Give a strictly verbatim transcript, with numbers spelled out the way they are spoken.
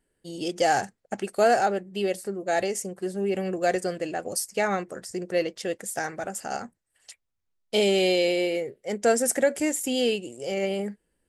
y ella aplicó a, a ver diversos lugares, incluso hubieron lugares donde la gosteaban por el simple hecho de que estaba embarazada. Eh, entonces creo que sí, eh,